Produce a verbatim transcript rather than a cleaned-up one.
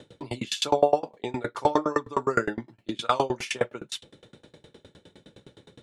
he saw in the corner of the room his old shepherd's